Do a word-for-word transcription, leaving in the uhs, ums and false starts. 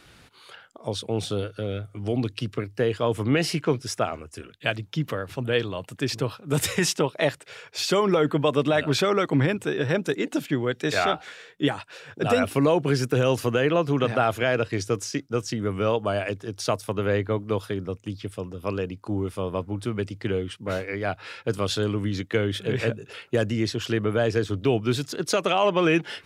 als onze uh, wonderkeeper tegenover Messi komt te staan natuurlijk. Ja, die keeper van Nederland. Dat is toch, dat is toch echt zo'n leuke man. Dat lijkt ja. me zo leuk om hem te, hem te interviewen. Het is ja. Zo, ja. Nou, denk... ja, voorlopig is het de held van Nederland. Hoe dat ja. na vrijdag is, dat, zie, dat zien we wel. Maar ja, het, het zat van de week ook nog in dat liedje van, van Lenny Koer. Van wat moeten we met die kneus? Maar uh, ja, het was uh, Louise Keus. En, ja. en ja, die is zo slim en wij zijn zo dom. Dus het, het zat er allemaal in.